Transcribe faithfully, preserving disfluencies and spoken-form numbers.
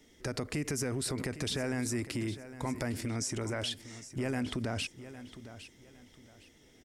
Tehát a kétezer-huszonkettes ellenzéki kampányfinanszírozás jelen tudás